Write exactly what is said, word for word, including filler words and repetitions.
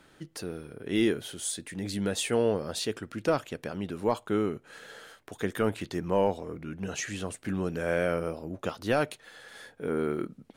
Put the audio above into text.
Et c'est une exhumation un siècle plus tard qui a permis de voir que pour quelqu'un qui était mort d'une insuffisance pulmonaire ou cardiaque, euh,